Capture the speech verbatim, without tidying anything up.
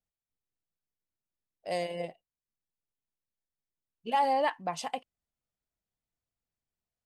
آه لا لا لا، بعشقك.